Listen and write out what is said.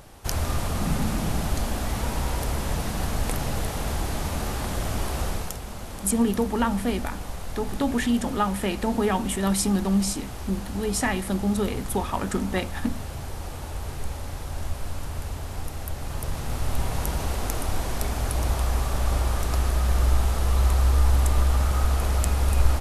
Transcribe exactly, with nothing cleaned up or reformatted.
精力都不浪费吧，都都不是一种浪费，都会让我们学到新的东西，嗯，为下一份工作也做好了准备。